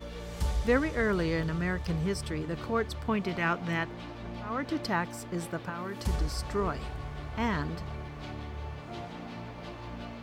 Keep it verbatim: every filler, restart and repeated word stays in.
Very early in American history, the courts pointed out that the power to tax is the power to destroy, and